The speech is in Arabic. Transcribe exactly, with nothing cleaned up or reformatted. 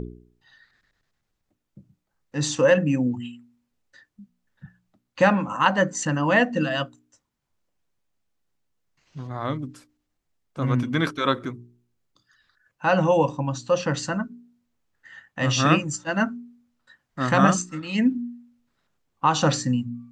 السؤال بيقول: كم عدد سنوات العقد؟ العقد. طب ما مم. تديني اختيارات كده. هل هو خمستاشر سنة، اها. عشرين سنة، خمس اها. سنين، عشر سنين؟